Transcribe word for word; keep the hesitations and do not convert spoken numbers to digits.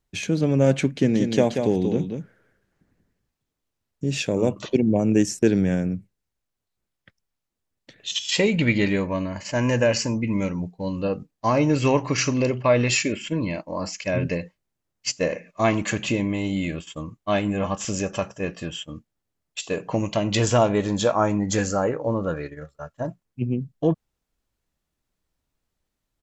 Şu zaman daha çok yeni iki Yeni iki hafta hafta oldu. oldu. İnşallah bulurum, ben de isterim yani. Şey gibi geliyor bana. Sen ne dersin bilmiyorum bu konuda. Aynı zor koşulları paylaşıyorsun ya o askerde. İşte aynı kötü yemeği yiyorsun. Aynı rahatsız yatakta yatıyorsun. İşte komutan ceza verince aynı cezayı ona da veriyor zaten. Hı hı. O